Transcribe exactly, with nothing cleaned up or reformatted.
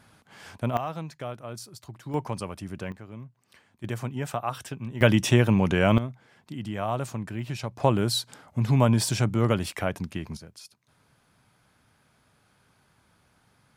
Denn Arendt galt als strukturkonservative Denkerin, die der von ihr verachteten egalitären Moderne die Ideale von griechischer Polis und humanistischer Bürgerlichkeit entgegensetzt.